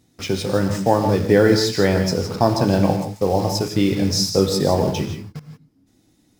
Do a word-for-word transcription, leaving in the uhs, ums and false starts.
churches are informed by various strands of continental philosophy and sociology.